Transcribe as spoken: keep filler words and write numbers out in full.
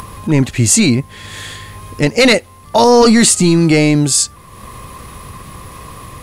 named P C, and in it, all your Steam games